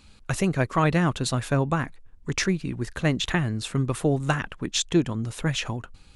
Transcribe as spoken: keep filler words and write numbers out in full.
I think I cried out as I fell back, retreated with clenched hands from before that which stood on the threshold.